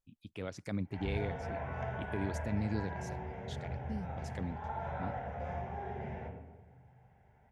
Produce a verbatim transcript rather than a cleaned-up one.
y, y que básicamente llegas y, y te digo, está en medio de la selva, Xcaret, básicamente, ¿no?